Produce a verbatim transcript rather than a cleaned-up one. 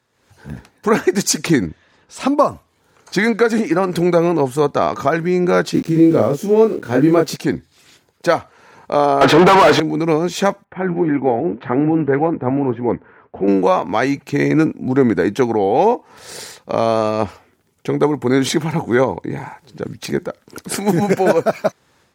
프라이드 치킨. 삼 번. 지금까지 이런 통닭은 없었다. 갈비인가 치킨인가 수원 갈비맛 치킨. 자, 아, 정답을 아시는 분들은 샵 팔구일공 장문 백 원 단문 오십 원 콩과 마이케이는 무료입니다. 이쪽으로 아, 정답을 보내주시기 바라고요. 이야 진짜 미치겠다. 스무 분 뽑아